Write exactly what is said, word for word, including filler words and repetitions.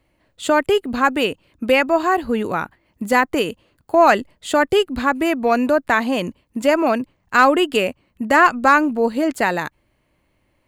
ᱥᱚᱴᱷᱤᱠ ᱵᱷᱟᱵᱮ ᱵᱮᱵᱚᱦᱟᱨ ᱦᱩᱭᱩᱜᱼᱟ ᱡᱟᱛᱮ ᱠᱚᱞ ᱥᱚᱴᱷᱤᱠ ᱵᱷᱟᱵᱮ ᱵᱚᱱᱫᱚ ᱛᱟᱦᱮᱱ ᱡᱮᱢᱚᱱ ᱟᱹᱣᱲᱤ ᱜᱮ ᱫᱟᱜ ᱵᱟᱝ ᱵᱚᱦᱮᱞ ᱪᱟᱞᱟᱜ ᱾